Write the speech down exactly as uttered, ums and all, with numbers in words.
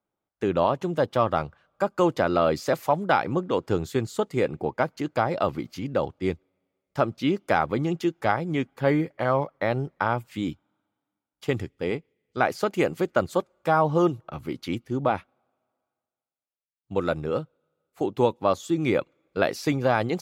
Từ đó chúng ta cho rằng các câu trả lời sẽ phóng đại mức độ thường xuyên xuất hiện của các chữ cái ở vị trí đầu tiên, thậm chí cả với những chữ cái như K L N A V. Trên thực tế, lại xuất hiện với tần suất cao hơn ở vị trí thứ ba. Một lần nữa, phụ thuộc vào suy nghiệm lại sinh ra những